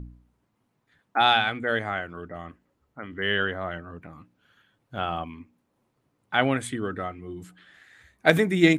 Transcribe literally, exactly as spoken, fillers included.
Uh, I'm very high on Rodon. I'm very high on Rodon. Um, I want to see Rodon move. I think the Yankees